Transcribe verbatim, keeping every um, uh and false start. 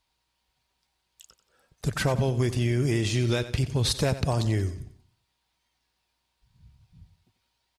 The trouble with you is you let people step on you.